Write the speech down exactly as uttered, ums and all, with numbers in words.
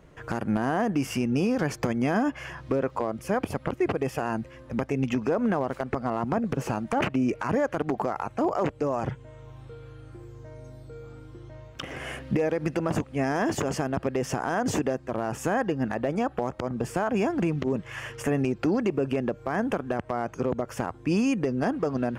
Karena di sini restonya berkonsep seperti pedesaan. Tempat ini juga menawarkan pengalaman bersantap di area terbuka atau outdoor. Di area pintu masuknya, suasana pedesaan sudah terasa dengan adanya pohon-pohon besar yang rimbun. Selain itu, di bagian depan terdapat gerobak sapi dengan bangunan